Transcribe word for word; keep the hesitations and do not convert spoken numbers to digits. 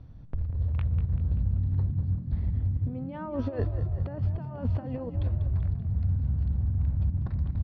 Меня уже достало салют.